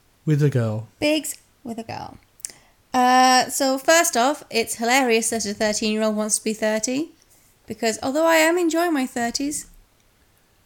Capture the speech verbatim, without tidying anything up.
With a girl. Biggs with a girl. Uh, so first off, it's hilarious that a thirteen-year-old wants to be thirty. Because although I am enjoying my thirties,